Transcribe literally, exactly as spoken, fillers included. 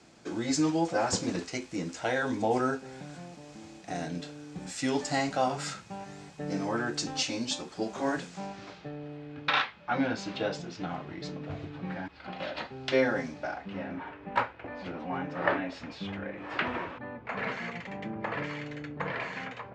reasonable to ask me to take the entire motor and fuel tank off in order to change the pull cord? I'm going to suggest it's not reasonable, okay? Put that bearing back in so the lines are nice and straight.